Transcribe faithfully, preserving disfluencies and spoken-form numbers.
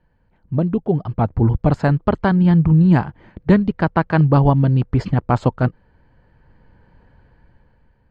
mendukung empat puluh persen pertanian dunia dan dikatakan bahwa menipisnya pasokan